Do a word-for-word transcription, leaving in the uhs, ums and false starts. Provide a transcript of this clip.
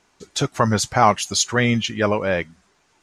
took from his pouch the strange yellow egg.